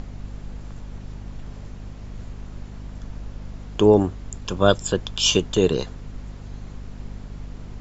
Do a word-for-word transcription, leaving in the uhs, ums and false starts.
дом двадцать четыре.